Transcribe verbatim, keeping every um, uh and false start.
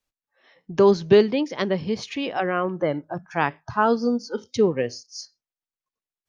Those buildings and the history around them attract thousands of tourists.